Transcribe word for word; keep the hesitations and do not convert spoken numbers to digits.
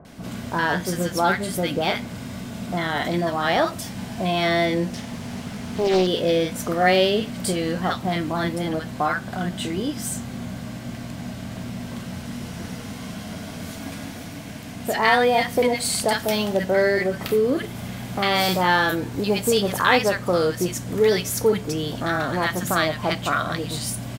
Uh, this is as large as they get uh, in the wild, and he is gray to help him blend in with bark on trees. So Alia finished stuffing the bird with food, and um, you can see his eyes are closed. He's really squinty, uh, and that's a sign of head trauma. He just